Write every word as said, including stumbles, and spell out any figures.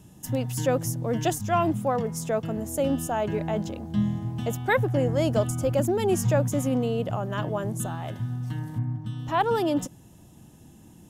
sweep strokes or just drawing forward stroke on the same side you're edging. It's perfectly legal to take as many strokes as you need on that one side. Paddling into